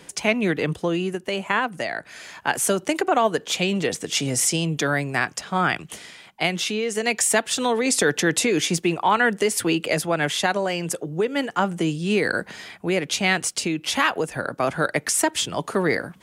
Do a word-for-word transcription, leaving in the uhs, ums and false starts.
tenured employee that they have there. Uh, so think about all the changes that she has seen during that time. And she is an exceptional researcher, too. She's being honored this week as one of Chatelaine's Women of the Year. We had a chance to chat with her about her exceptional career.